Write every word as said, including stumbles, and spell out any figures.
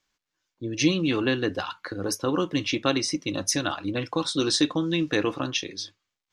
Eugène Viollet-le-Duc restaurò i principali siti nazionali nel corso del secondo impero francese.